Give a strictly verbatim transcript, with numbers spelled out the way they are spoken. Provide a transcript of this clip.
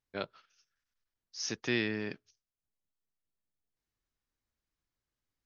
Euh, C'était